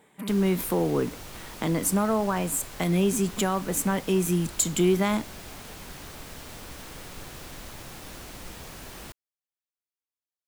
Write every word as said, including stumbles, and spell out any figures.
To move forward, and it's not always an easy job. It's not easy to do that.